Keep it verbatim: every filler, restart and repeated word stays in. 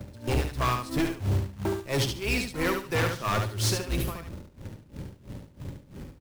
and Tom's too, as Jay's barely their sides for seventy-five